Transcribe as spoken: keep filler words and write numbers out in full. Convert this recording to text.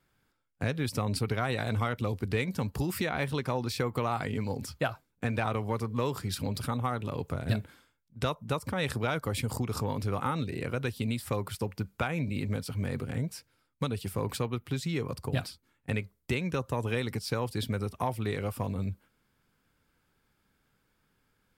Hè, dus dan zodra je aan hardlopen denkt, dan proef je eigenlijk al de chocola in je mond. Ja. En daardoor wordt het logischer om te gaan hardlopen. En ja. dat, dat kan je gebruiken als je een goede gewoonte wil aanleren. Dat je niet focust op de pijn die het met zich meebrengt, maar dat je focust op het plezier wat komt. Ja. En ik denk dat dat redelijk hetzelfde is met het afleren van een